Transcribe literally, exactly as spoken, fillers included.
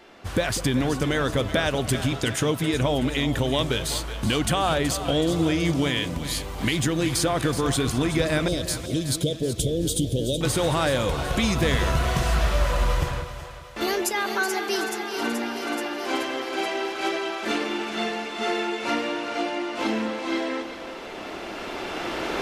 Best in North America battled to keep their trophy at home in Columbus. No ties, only wins. Major League Soccer versus Liga M X. Leagues Cup returns to Columbus, Ohio. Be there. One tap on the beat.